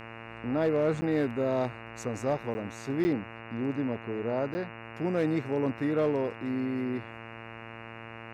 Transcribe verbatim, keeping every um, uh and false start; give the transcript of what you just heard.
Najvažnije je da sam zahvalan svim ljudima koji rade. Puno je njih volontiralo i